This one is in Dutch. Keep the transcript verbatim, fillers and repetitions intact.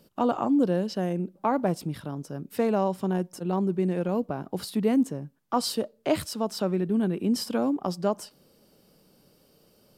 Alle anderen zijn arbeidsmigranten, veelal vanuit landen binnen Europa of studenten. Als je echt wat zou willen doen aan de instroom, als dat